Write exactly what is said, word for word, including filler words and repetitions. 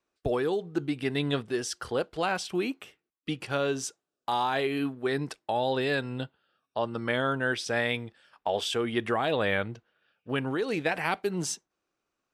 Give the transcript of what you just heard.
spoiled the beginning of this clip last week because I went all in on the Mariner saying, I'll show you dry land, when really that happens